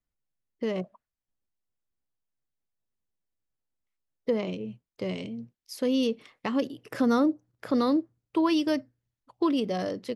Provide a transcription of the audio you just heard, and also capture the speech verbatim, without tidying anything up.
对对对，所以然后一可能可能多一个护理的这